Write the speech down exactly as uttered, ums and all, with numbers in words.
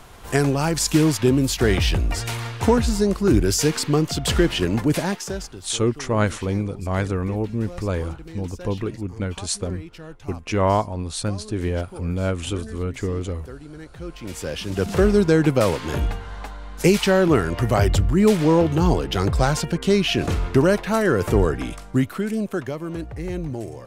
and live skills demonstrations. Courses include a six-month subscription with access to... So trifling that neither an ordinary player nor the public would notice them, would jar on the sensitive ear and nerves of the virtuoso. thirty-minute coaching session to further their development. H R Learn provides real-world knowledge on classification, direct hire authority, recruiting for government, and more.